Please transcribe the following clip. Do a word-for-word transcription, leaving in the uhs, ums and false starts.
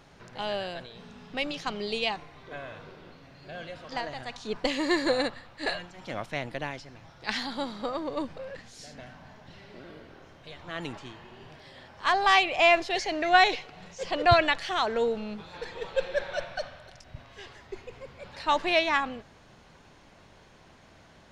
เออไม่มีคำเรียกแล้วเราเรียกเขาแล้วแต่จะคิดฉันเขียนว่าแฟนก็ได้ใช่ไหมได้ไหมพยักหน้าหนึ่งทีอะไรเอมช่วยฉันด้วยฉันโดนนักข่าวลุมเขาพยายาม